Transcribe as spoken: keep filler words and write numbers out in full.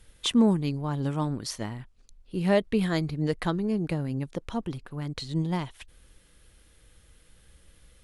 Each morning while Laurent was there, he heard behind him the coming and going of the public who entered and left.